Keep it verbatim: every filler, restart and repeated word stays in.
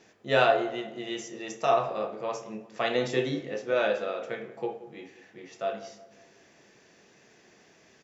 ya it it it is it is tough uh because in financially as well as uh trying to cope with with studies